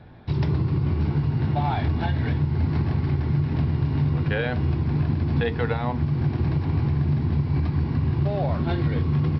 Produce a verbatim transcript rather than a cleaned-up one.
five hundred. Okay. Take her down. four hundred.